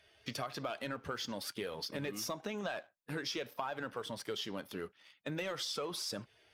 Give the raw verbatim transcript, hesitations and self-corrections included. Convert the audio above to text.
She talked about interpersonal skills, and mm-hmm. it's something that her, she had five interpersonal skills she went through, and they are so simple.